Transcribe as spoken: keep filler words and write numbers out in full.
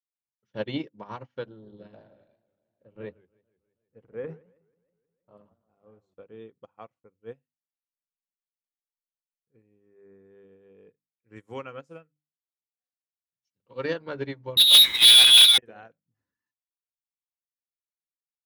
فريق بحرف ال الر. الر. اه عاوز فريق بحرف الر. إيه... ريفونا مثلا. وريال مدريد برضه.